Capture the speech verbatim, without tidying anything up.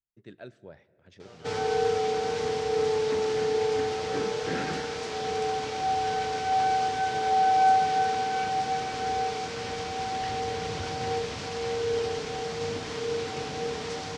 الألف واحد ما حدش هيقول